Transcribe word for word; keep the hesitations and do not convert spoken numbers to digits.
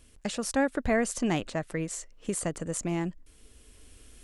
"I shall start for Paris tonight, Jeffries," he said to this man.